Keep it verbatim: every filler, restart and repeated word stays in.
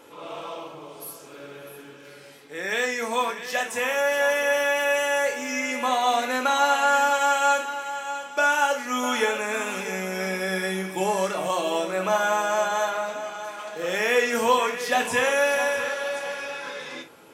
ای حجت ایمان من بر روی نی قرآن من، ای حجت